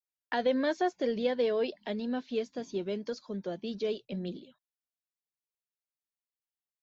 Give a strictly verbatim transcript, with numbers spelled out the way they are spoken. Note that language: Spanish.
Además hasta el día de hoy anima fiestas y eventos junto a D J Emilio.